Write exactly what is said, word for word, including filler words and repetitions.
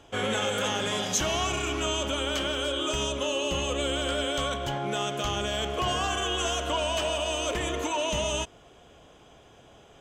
Natale è il giorno dell'amore, Natale parla con il cuore.